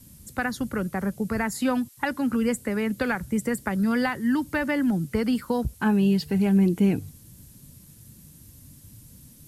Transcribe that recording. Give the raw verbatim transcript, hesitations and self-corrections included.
para su pronta recuperación. Al concluir este evento, la artista española Lupe Belmonte dijo: a mí especialmente